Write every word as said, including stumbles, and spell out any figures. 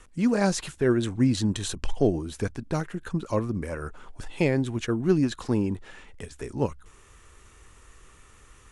You ask if there is reason to suppose that the doctor comes out of the matter with hands which are really as clean as they look.